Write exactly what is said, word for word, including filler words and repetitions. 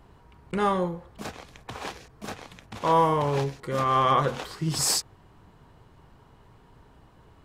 No. Oh, God, please.